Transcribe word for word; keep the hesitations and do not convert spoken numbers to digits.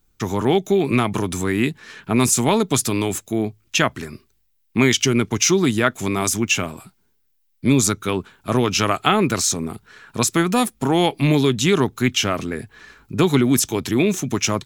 Цього року на Бродвеї анонсували постановку «Чаплін». Ми щойно почули, як вона звучала. Мюзикл Роджера Андерсона розповідав про молоді роки Чарлі до голлівудського тріумфу початку